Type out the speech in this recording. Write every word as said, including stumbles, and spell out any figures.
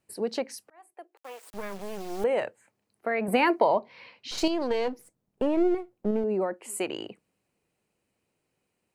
which express the place where we live. For example, she lives in New York City.